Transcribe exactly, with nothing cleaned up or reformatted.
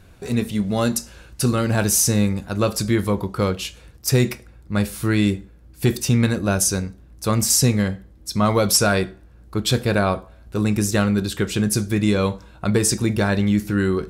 And if you want to learn how to sing, I'd love to be your vocal coach. Take my free fifteen minute lesson. It's on Singer. It's my website. Go check it out. The link is down in the description. It's a video. I'm basically guiding you through